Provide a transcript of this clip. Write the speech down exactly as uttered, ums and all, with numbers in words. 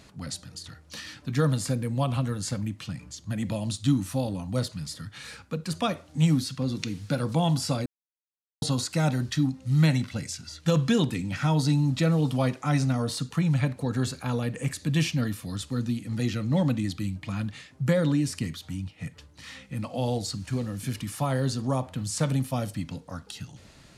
Westminster. The Germans sent in one hundred seventy planes. Many bombs do fall on Westminster, but despite new, supposedly better bomb sites, also scattered to many places. The building housing General Dwight Eisenhower's Supreme Headquarters Allied Expeditionary Force, where the invasion of Normandy is being planned, barely escapes being hit. In all, some two hundred fifty fires erupt and seventy-five people are killed.